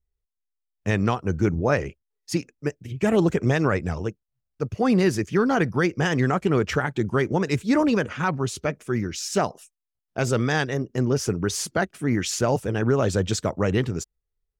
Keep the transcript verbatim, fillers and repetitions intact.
and not in a good way. See, you got to look at men right now. Like, the point is, if you're not a great man, you're not going to attract a great woman. If you don't even have respect for yourself as a man, and, and listen, respect for yourself, and I realize I just got right into this.